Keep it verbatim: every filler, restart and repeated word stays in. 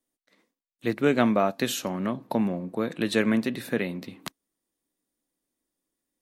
Le due gambate sono, comunque, leggermente differenti.